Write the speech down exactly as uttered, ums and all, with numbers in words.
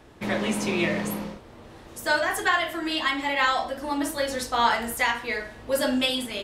for at least two years. So that's about it for me. I'm headed out. The Columbus Laser Spa and the staff here was amazing.